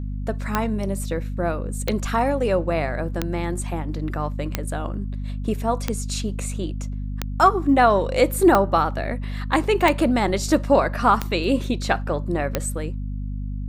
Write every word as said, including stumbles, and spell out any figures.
The Prime Minister froze, entirely aware of the man's hand engulfing his own. He felt his cheeks heat. "Oh no, it's no bother. I think I can manage to pour coffee," he chuckled nervously.